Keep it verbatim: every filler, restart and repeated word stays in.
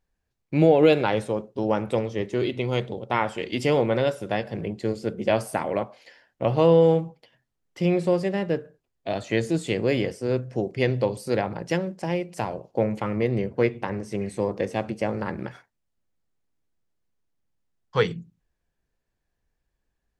默认来说，读完中学就一定会读大学。以前我们那个时代肯定就是比较少了。然后听说现在的呃学士学位也是普遍都是了嘛，这样在找工方面你会担心说等下比较难嘛？会，